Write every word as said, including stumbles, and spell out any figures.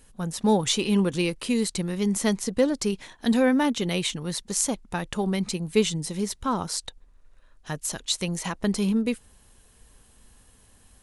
Once more she inwardly accused him of insensibility, and her imagination was beset by tormenting visions of his past. Had such things happened to him before?